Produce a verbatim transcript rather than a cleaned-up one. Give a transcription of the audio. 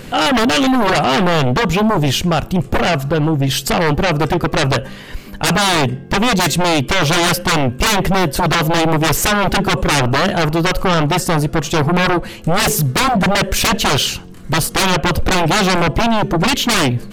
Amen, alleluja, amen. Dobrze mówisz, Martin, prawdę mówisz, całą prawdę, tylko prawdę. Aby powiedzieć mi to, że jestem piękny, cudowny i mówię samą tylko prawdę, a w dodatku mam dystans i poczucie humoru, niezbędne przecież do stania pod pręgierzem opinii publicznej.